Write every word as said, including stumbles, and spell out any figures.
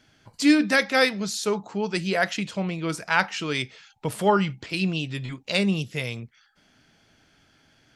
Dude, that guy was so cool that he actually told me, he goes, actually, before you pay me to do anything,